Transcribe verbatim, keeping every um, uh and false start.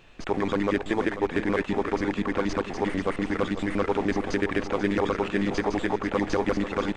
Z powiązaniem jednego podwieku narratywu propozycji pytali z takich słownych i ważnych wyrażniczych na podobnie z upozycji przedstawienia o zapościeli z pozycji pytające objazdniki ważnych